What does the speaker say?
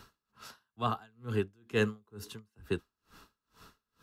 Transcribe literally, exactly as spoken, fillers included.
Voir Almur et deux canons en costume, ça fait